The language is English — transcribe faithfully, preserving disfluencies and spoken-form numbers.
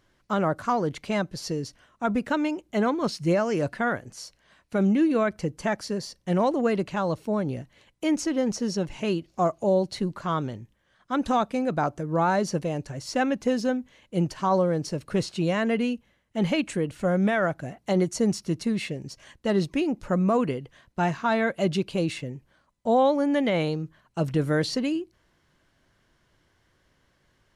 on our college campuses are becoming an almost daily occurrence. From New York to Texas and all the way to California, incidences of hate are all too common. I'm talking about the rise of anti-Semitism, intolerance of Christianity, and hatred for America and its institutions that is being promoted by higher education, all in the name of diversity,